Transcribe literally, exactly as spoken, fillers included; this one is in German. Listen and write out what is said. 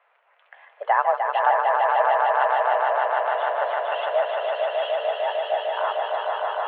Daraus entstand